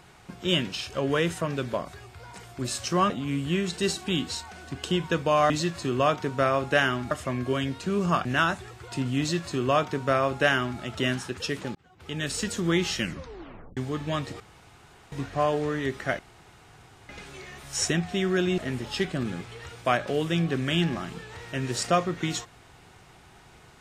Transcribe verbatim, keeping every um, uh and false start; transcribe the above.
inch away from the bar. We strong. You use this piece to keep the bar. Use it to lock the bow down from going too high, not to use it to lock the bow down against the chicken. In a situation you would want to depower your kite, simply release in the chicken loop by holding the main line and the stopper piece